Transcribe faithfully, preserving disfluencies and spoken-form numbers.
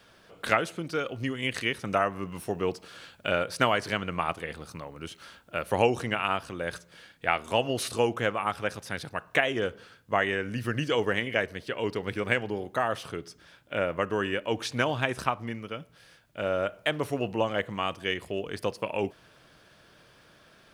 kruispunten opnieuw ingericht. En daar hebben we bijvoorbeeld uh, snelheidsremmende maatregelen genomen. Dus uh, verhogingen aangelegd. Ja, rammelstroken hebben we aangelegd. Dat zijn zeg maar keien waar je liever niet overheen rijdt met je auto, omdat je dan helemaal door elkaar schudt. Uh, waardoor je ook snelheid gaat minderen. Uh, en bijvoorbeeld een belangrijke maatregel is dat we ook